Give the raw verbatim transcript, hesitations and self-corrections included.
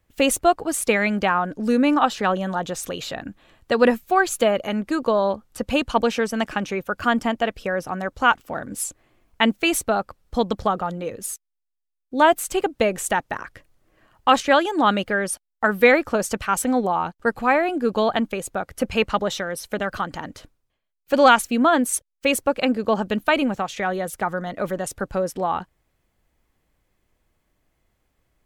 Facebook was staring down looming Australian legislation that would have forced it and Google to pay publishers in the country for content that appears on their platforms. And Facebook pulled the plug on news. Let's take a big step back. Australian lawmakers are very close to passing a law requiring Google and Facebook to pay publishers for their content. For the last few months, Facebook and Google have been fighting with Australia's government over this proposed law.